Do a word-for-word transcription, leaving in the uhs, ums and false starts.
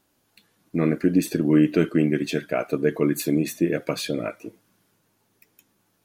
Non è più distribuito e quindi ricercato dai collezionisti e appassionati.